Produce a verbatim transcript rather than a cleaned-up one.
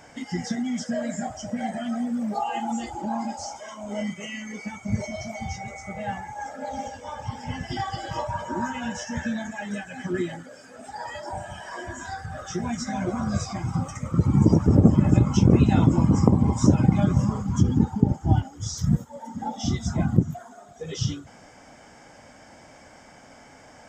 He continues to his up to be dangling and lying on that corner, but still and very comfortable control shots for Bell. Really streaking away now the Korean. Choi's going to win this game. I think Chipina will also go through to the quarterfinals. Shevska finishing